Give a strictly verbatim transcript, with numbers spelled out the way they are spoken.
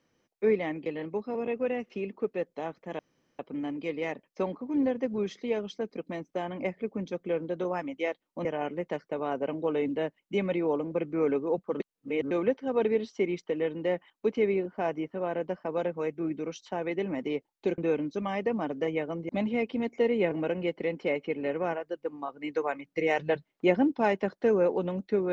Öýlen gelen bu habara göre Fil Köpetdağ tarapyndan gelýär. Soňky günlerde güýçli ýagyşlar Türkmenistanyň ähli künçeklerinde dowam edýär. Onararly Taxtabazyryň golaýynda demir ýoluň bir bölegi opurly. Döwlet habar beriş serişdelerinde bu tebigi hadise barada habar we duýduruş çap edilmedi. Türk dördüncü maýda marda ýagyn men häkimetleri ýagmyryň getiren täsirleri barada dymmagyny dowam etdirýärler. Ýagyn paýtagty we onuň